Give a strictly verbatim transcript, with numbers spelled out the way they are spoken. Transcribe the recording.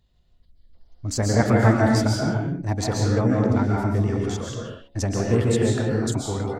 Want ze zijn de weg van de gang uitgestaan en hebben zich ontloond met het waarding van William gestort en zijn door tegenspreken als van koren